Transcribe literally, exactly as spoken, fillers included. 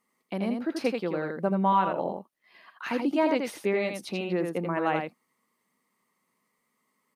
and in particular, the model, I began to experience changes in my life.